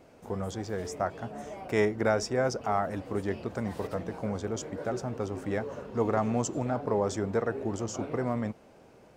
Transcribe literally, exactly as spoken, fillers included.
Conoce y se destaca que gracias al proyecto tan importante como es el Hospital Santa Sofía, logramos una aprobación de recursos supremamente